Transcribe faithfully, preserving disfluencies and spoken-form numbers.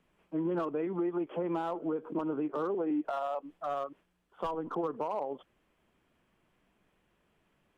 And, you know, they really came out with one of the early um, uh, solid core balls.